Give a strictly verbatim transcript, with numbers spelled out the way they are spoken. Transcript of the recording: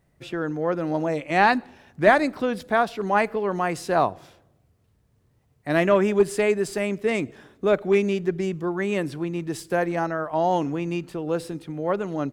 here in more than one way. And that includes Pastor Michael or myself. And I know he would say the same thing. Look, we need to be Bereans. We need to study on our own. We need to listen to more than one